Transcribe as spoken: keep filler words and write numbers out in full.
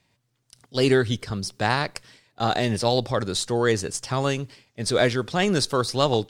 Later, he comes back, uh, and it's all a part of the story as it's telling. And so as you're playing this first level,